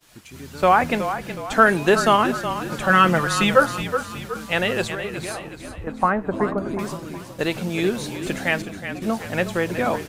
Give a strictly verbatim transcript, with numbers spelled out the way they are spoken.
So I can, so I can turn this on, and turn on my receiver, and it is ready to go. It finds the frequencies that it can use to transmit signal, and it's ready to go.